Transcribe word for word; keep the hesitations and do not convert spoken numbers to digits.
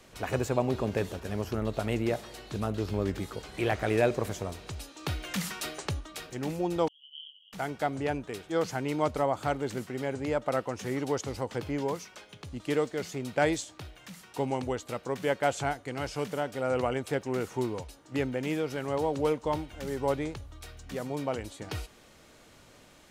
La gente se va muy contenta, tenemos una nota media de más de un nueve y pico. Y la calidad del profesorado. En un mundo tan cambiante, yo os animo a trabajar desde el primer día para conseguir vuestros objetivos y quiero que os sintáis como en vuestra propia casa, que no es otra que la del Valencia Club de Fútbol. Bienvenidos de nuevo, welcome everybody y Amunt Valencia.